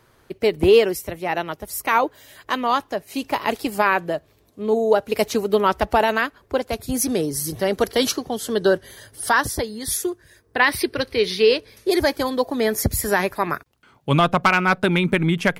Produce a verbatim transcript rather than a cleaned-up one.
perder ou extraviar a nota fiscal, a nota fica arquivada no aplicativo do Nota Paraná por até quinze meses. Então é importante que o consumidor faça isso para se proteger e ele vai ter um documento se precisar reclamar. O Nota Paraná também permite a criação